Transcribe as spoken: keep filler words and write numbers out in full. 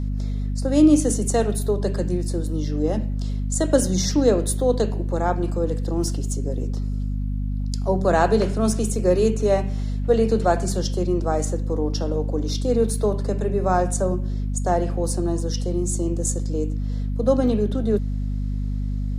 V Sloveniji se sicer odstotek kadilcev znižuje, se pa zvišuje odstotek uporabnikov elektronskih cigaret. O uporabi elektronskih cigaret je v letu dva tisoč štiriindvajset poročalo okoli štiri odstotke prebivalcev, starih osemnajst do štiriinsedemdeset let. Podoben je bil tudi